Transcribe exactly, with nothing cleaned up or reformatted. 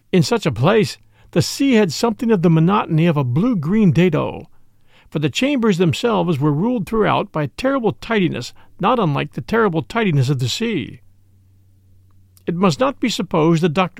In such a place, the sea had something of the monotony of a blue-green dado, for the chambers themselves were ruled throughout by terrible tidiness not unlike the terrible tidiness of the sea. It must not be supposed the doctor